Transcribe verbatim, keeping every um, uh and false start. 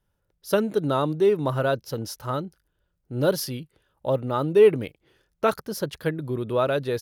संत नामदेव महाराज संस्थान, नरसी और नांदेड़ में तख्त सचखंड गुरुद्वारा जैसे